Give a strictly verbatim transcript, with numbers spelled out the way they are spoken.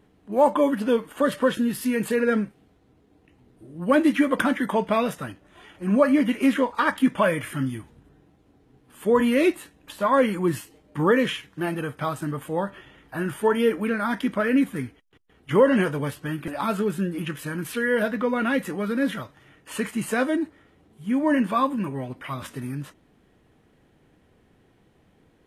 Walk over to the first person you see and say to them, when did you have a country called Palestine? In what year did Israel occupy it from you? forty-eight? Sorry, it was British mandate of Palestine before. And in forty-eight, we didn't occupy anything. Jordan had the West Bank, and Gaza was in Egypt's hand, and Syria had the Golan Heights. It wasn't Israel. sixty-seven? You weren't involved in the world of Palestinians.